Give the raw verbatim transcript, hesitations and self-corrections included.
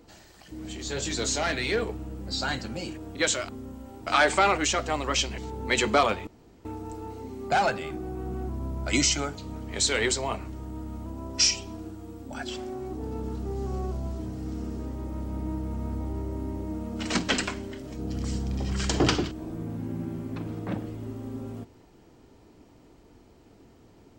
She says she's assigned to you. Assigned to me? Yes, sir. I found out who shot down the Russian Major Baladin. Baladin? Are you sure? Yes, sir. He was the one. Shh. Watch.